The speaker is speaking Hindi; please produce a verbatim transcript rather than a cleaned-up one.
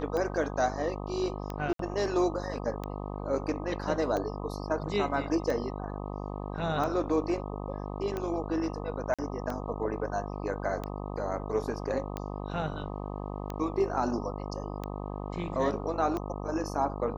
निर्भर करता है कि हाँ कितने लोग हैं घर में और कितने अच्छा खाने वाले हैं, उस हिसाब से जी जी सामग्री चाहिए ना। मान लो हाँ दो तीन तीन लोगों के लिए तुम्हें बता ही देता हूँ पकौड़ी बनाने की का, का प्रोसेस क्या है। हाँ हाँ दो तीन आलू होने चाहिए ठीक है और उन आलू को पहले साफ कर